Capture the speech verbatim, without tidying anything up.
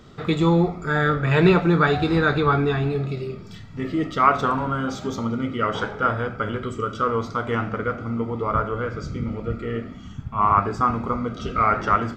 कि जो बहनें अपने भाई के लिए राखी बांधने आएंगी उनके लिए? देखिए, चार चरणों में इसको समझने की आवश्यकता है। पहले तो सुरक्षा व्यवस्था के अंतर्गत हम लोगों द्वारा जो है एसएसपी महोदय के आदेशानुक्रम में चालीस